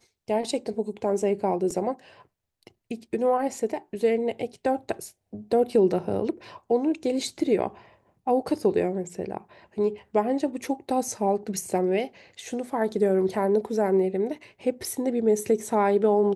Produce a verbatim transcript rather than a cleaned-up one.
Gerçekten hukuktan zevk aldığı zaman ilk üniversitede üzerine ek dört dört yıl daha alıp onu geliştiriyor. Avukat oluyor mesela. Hani bence bu çok daha sağlıklı bir sistem ve şunu fark ediyorum kendi kuzenlerimde hepsinde bir meslek sahibi olma